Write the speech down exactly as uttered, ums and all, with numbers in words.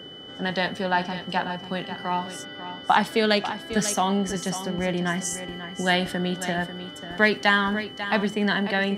and I don't feel like I can get my point across. But I feel like the songs are just a really nice way for me to break down everything that I'm going